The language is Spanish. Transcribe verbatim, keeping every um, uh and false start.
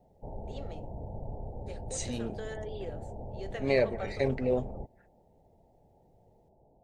Dime, te escucho, son Sí, todo oídos. Y yo también mira, por comparto contigo. ejemplo,